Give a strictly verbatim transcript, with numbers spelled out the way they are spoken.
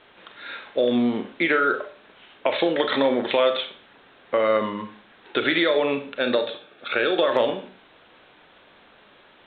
om ieder afzonderlijk genomen besluit um, te videoen en dat geheel daarvan